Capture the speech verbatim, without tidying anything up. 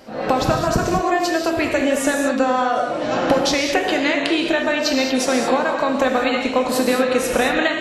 Pa šta, šta ti mogu reći na to pitanje, sem da početak je neki i treba ići nekim svojim korakom, treba vidjeti koliko su djevojke spremne.